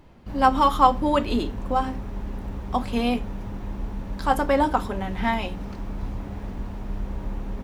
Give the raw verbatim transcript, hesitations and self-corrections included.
แล้วพอเขาพูดอีกว่าโอเคเขาจะไปเลิกกับคนนั้นให้